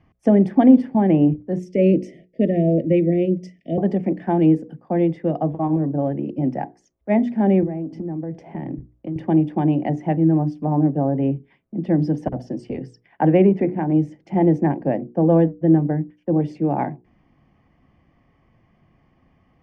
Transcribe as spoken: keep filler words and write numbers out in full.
So in twenty twenty, the state put out, they ranked all the different counties according to a vulnerability index. Branch County ranked number ten in twenty twenty as having the most vulnerability in terms of substance use. Out of eighty-three counties, ten is not good. The lower the number, the worse you are.